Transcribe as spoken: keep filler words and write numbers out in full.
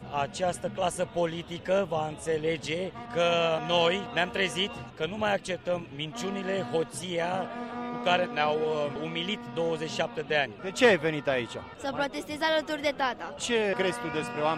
Această clasă politică va înțelege că noi ne-am trezit, că nu mai acceptăm minciunile, hoția cu care ne-au umilit douăzeci și șapte de ani. De ce ai venit aici? Să protestez alături de tata. Ce crezi tu despre oameni